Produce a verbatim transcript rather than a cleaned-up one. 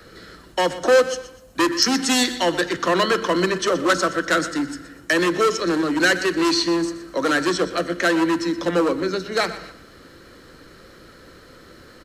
of, quote, the Treaty of the Economic Community of West African States, and it goes on the United Nations, Organization of African Unity, Commonwealth. Mister Speaker,